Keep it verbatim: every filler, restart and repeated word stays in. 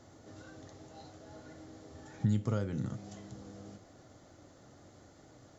неправильно